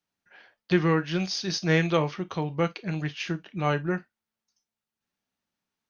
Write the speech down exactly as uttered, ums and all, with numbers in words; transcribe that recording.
Divergence is named after Kullback and Richard Leibler.